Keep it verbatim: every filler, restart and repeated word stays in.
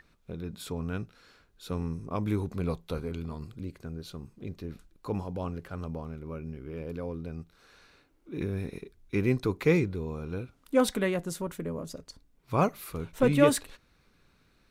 eller sonen, som ja, blir ihop med Lotta eller någon liknande som inte kommer ha barn eller kan ha barn eller vad det nu är, eller åldern. Är det inte okej okay då, eller? Jag skulle ha jättesvårt för det oavsett. Varför? För att jag sk-